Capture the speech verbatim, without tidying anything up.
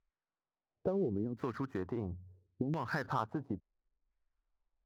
当我们要做出决定，往往害怕自己